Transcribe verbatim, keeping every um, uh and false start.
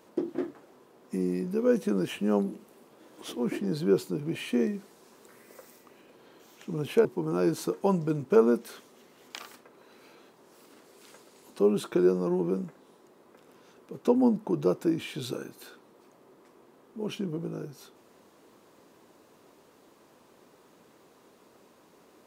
И давайте начнем с очень известных вещей. Вначале упоминается Он бен Пелет, тоже с колена Рувен. Потом он куда-то исчезает. Может, не упоминается.